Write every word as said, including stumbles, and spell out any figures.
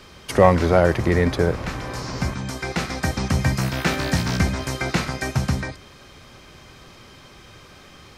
Strong desire to get into it.